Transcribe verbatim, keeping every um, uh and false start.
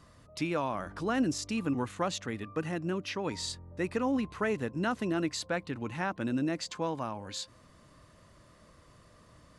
T R Glenn and Steven were frustrated but had no choice. They could only pray that nothing unexpected would happen in the next twelve hours.